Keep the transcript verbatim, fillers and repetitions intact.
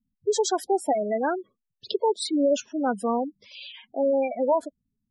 Ίσως αυτό θα έλεγα. Κοιτάω τους σημειώσεις που να δω. Ε, εγώ